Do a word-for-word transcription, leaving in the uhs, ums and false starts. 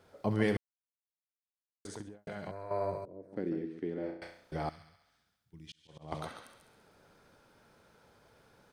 Ami még az, ugye a Feriékféle gából is vonalak.